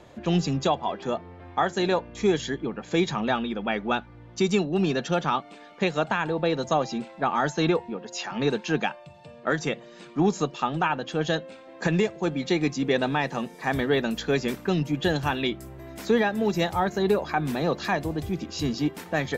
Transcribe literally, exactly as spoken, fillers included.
中型轿跑车。而 C 六 确实有着非常亮丽的外观，接近五米的车长，配合大溜背的造型，让 R C 六 有着强烈的质感。而且如此庞大的车身，肯定会比这个级别的迈腾、凯美瑞等车型更具震撼力。虽然目前 R C 六 还没有太多的具体信息，但是